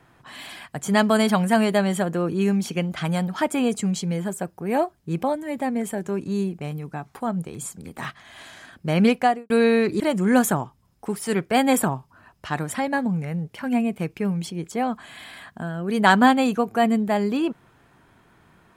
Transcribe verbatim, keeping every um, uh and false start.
지난번에 정상회담에서도 이 음식은 단연 화제의 중심에 섰었고요. 이번 회담에서도 이 메뉴가 포함되어 있습니다. 메밀가루를 팬에 눌러서 국수를 빼내서 바로 삶아먹는 평양의 대표 음식이죠. 어, 우리 남한의 이것과는 달리